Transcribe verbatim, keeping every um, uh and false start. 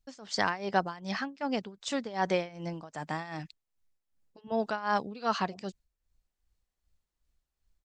어쩔 수 없이 아이가 많이 환경에 노출돼야 되는 거잖아. 부모가 우리가 가르쳐